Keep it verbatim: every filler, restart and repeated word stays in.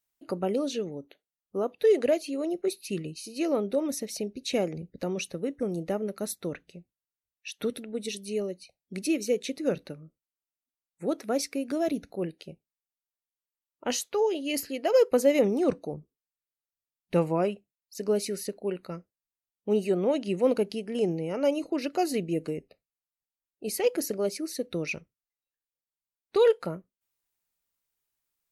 болел живот. В лапту играть его не пустили, сидел он дома совсем печальный, потому что выпил недавно касторки. Что тут будешь делать? Где взять четвертого? Вот Васька и говорит Кольке. А что, если давай позовем Нюрку? Давай, согласился Колька. У нее ноги вон какие длинные, она не хуже козы бегает. И Сайка согласился тоже. Только